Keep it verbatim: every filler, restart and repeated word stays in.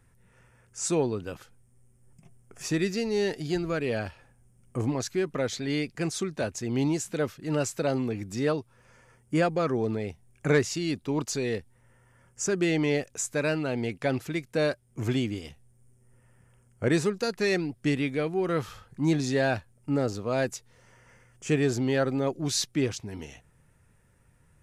Солодов. В середине января в Москве прошли консультации министров иностранных дел и обороны России и Турции с обеими сторонами конфликта в Ливии. Результаты переговоров нельзя назвать чрезмерно успешными.